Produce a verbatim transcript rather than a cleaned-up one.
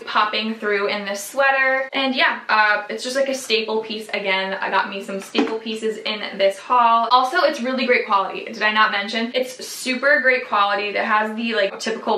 popping through in this sweater. And yeah, uh, it's just like a staple piece again. I got me some staple pieces in this haul. Also, it's really great quality. Did I not mention? It's super great quality. That has the like typical